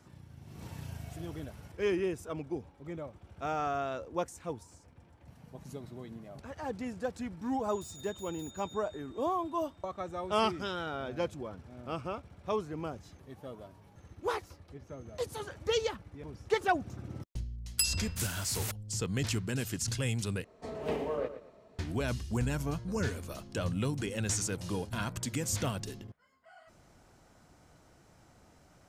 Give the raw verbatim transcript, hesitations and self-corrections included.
Sini ugenda? Eh yes, I'm go. Ugenda wa? Uh Wax House. Wax House go nyini hapo. Ah this that brew house, that one in Kampala. Oh go. Wax House. Uh -huh, that one. Uh -huh. How's the match? eight thousand. What? eight thousand. eight thousand. There. Yes. Get out. Skip the hassle. Submit your benefits claims on the web whenever, wherever. Download the N S S F Go app to get started.